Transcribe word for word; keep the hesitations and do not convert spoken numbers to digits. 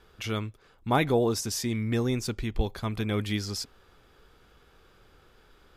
My goal is to see millions of people come to know Jesus.